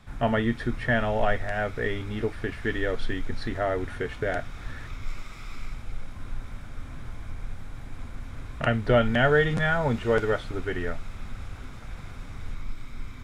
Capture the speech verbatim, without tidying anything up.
On my YouTube channel I have a needlefish video, so you can see how I would fish that. I'm done narrating now. Enjoy the rest of the video.